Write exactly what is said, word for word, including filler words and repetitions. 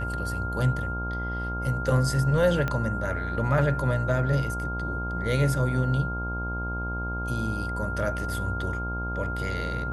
para que los encuentren. Entonces no es recomendable. Lo más recomendable es que tú llegues a Uyuni y contrates un tour, porque